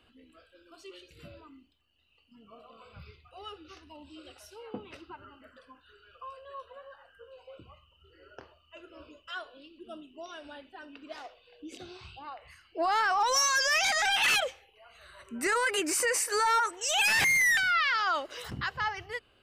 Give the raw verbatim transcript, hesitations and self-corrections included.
Kasi she's my mom. Oh, I'm gonna be like so many people. Oh no, we're gonna be out. You're gonna be going by the time you get out. Wow. Wow. Oh, look at that! Dude, it's so slow. Yeah! I probably did.